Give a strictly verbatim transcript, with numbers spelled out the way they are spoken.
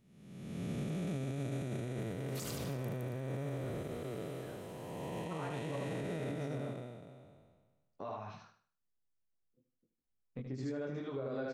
Ah, ¿En qué ciudad tiene lugar la